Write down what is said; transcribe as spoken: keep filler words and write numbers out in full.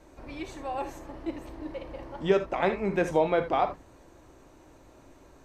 Wischwasser ist leer. Ja, danke, das war mein Papa.